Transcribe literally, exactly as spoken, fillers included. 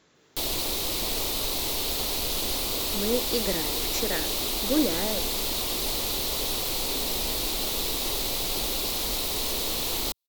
Мы играли вчера, гуляем.